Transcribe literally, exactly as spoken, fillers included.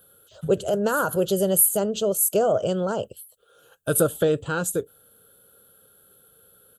which and math, which is an essential skill in life. That's a fantastic